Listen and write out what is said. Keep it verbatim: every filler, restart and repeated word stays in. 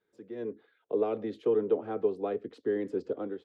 Again, a lot of these children don't have those life experiences to understand.